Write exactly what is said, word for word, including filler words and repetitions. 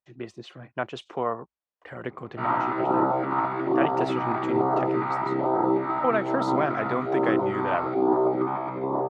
the business, right? Not just poor theoretical technology, but like direct decision between tech and business. Oh, when I first went, I don't think I knew that